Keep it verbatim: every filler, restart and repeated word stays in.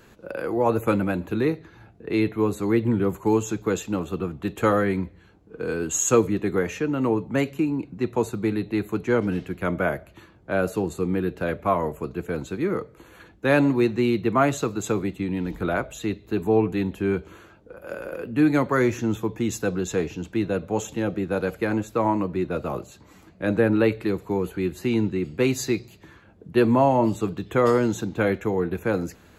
Uh, rather fundamentally, it was originally, of course, a question of sort of deterring uh, Soviet aggression and or making the possibility for Germany to come back as also military power for the defense of Europe. Then, with the demise of the Soviet Union and collapse, it evolved into uh, doing operations for peace stabilizations, be that Bosnia, be that Afghanistan, or be that others. And then lately, of course, we have seen the basic demands of deterrence and territorial defense